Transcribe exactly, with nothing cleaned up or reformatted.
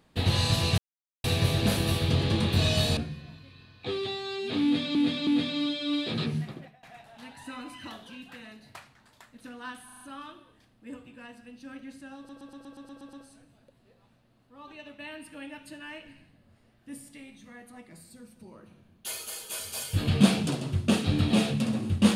Next song's called Deep End. It's our last song. We hope you guys have enjoyed yourselves. For all the other bands going up tonight, this stage rides like a surfboard.